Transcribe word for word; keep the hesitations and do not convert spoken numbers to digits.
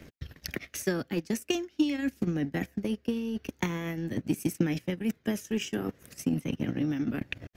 So I just came here for my birthday cake, and this is my favorite pastry shop since I can remember.